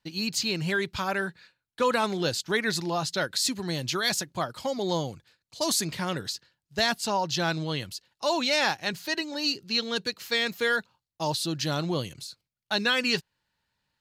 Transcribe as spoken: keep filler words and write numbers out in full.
The E T and Harry Potter, go down the list. Raiders of the Lost Ark, Superman, Jurassic Park, Home Alone, Close Encounters. That's all John Williams. Oh yeah, and fittingly, the Olympic fanfare, also John Williams. A ninetieth